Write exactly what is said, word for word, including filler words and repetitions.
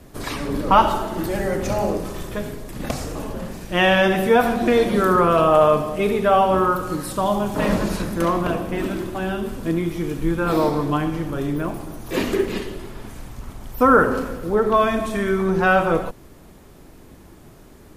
Huh? You enter a toll. Okay. And if you haven't paid your uh, eighty dollars installment payments, if you're on that payment plan, I need you to do that. I'll remind you by email. Third, we're going to have a